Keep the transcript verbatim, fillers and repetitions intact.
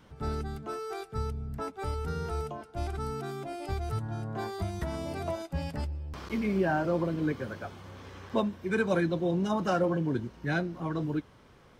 ഇനി ഈ ആരോപണങ്ങളിലേക്ക് കിടക്കാം. അപ്പം ഇവര് പറയുന്നു, അപ്പൊ ഒന്നാമത്തെ ആരോപണം പൊളിഞ്ഞു, ഞാൻ അവിടെ മുറി